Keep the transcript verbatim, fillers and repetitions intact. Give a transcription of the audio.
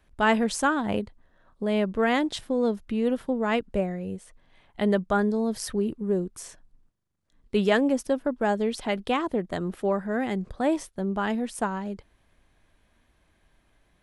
By her side lay a branch full of beautiful ripe berries and a bundle of sweet roots. The youngest of her brothers had gathered them for her and placed them by her side.